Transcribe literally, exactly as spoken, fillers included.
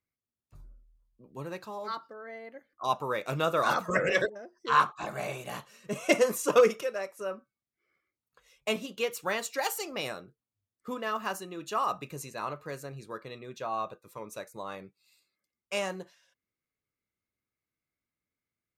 what are they called? Operator. Operate. Another operator. Operator. Yeah. Operator. And so he connects them. And he gets Ranch Dressing Man, who now has a new job because he's out of prison. He's working a new job at the phone sex line. And